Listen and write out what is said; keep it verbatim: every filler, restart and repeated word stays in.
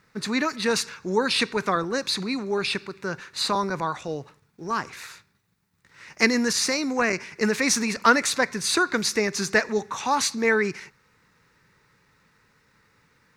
And so we don't just worship with our lips, we worship with the song of our whole life. And in the same way, in the face of these unexpected circumstances that will cost Mary